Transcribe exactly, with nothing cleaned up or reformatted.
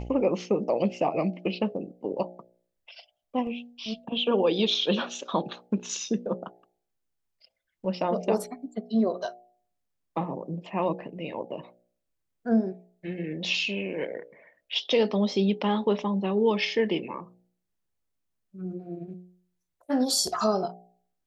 四个字的东西好像不是很多，但是但是我一时又想不起了。我想想，我我猜你肯定有的。哦，你猜我肯定有的。嗯，嗯，是是这个东西一般会放在卧室里吗？嗯，看你喜好了。